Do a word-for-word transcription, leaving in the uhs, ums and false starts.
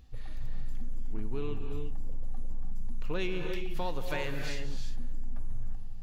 We will play for the fans.